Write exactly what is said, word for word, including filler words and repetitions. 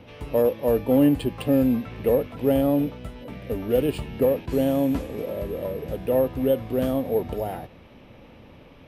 are, are going to turn dark brown, a reddish dark brown, a, a dark red brown, or black.